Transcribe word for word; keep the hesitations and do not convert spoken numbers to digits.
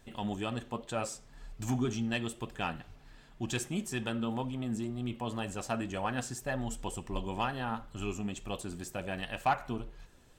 omówionych podczas dwugodzinnego spotkania. Uczestnicy będą mogli między innymi poznać zasady działania systemu, sposób logowania, zrozumieć proces wystawiania e-faktur